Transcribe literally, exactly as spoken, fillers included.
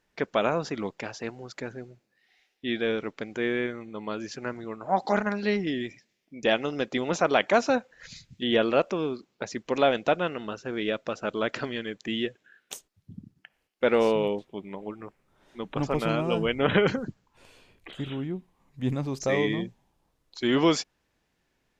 que parados y lo que hacemos, ¿qué hacemos? Y de repente nomás dice un amigo, no, córranle. Y ya nos metimos a la casa y al rato, así por la ventana, nomás se veía pasar la camionetilla. Pero, pues no, no, no pasa, no pasa nada, nada, lo bueno. Qué rollo. Bien asustado, sí, ¿no? Sí, pues